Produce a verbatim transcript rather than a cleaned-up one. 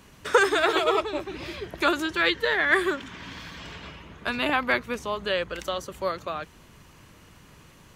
Because it's right there. And they have breakfast all day, but it's also four o'clock.